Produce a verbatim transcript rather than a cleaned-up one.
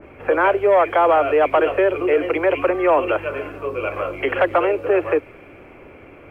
Escenario acaba de aparecer el primer premio Ondas. Exactamente se